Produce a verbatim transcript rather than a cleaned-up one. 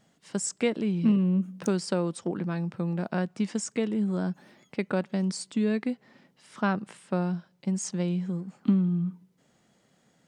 forskellige mm. på så utrolig mange punkter, og de forskelligheder kan godt være en styrke frem for en svaghed. Mm.